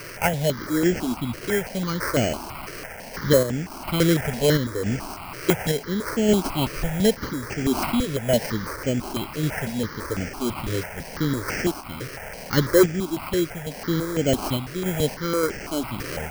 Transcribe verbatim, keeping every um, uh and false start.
I have ears and can hear for myself. Then, turning to Brandon, if your influence will permit you to repeat the message sent to insignificant personage McKenna's sister, I beg you to say to McKenna that I shall be with her presently.